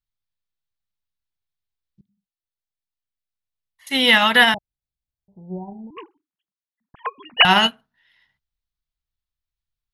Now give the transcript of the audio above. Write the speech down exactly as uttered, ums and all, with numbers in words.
Sí, ahora estudiando.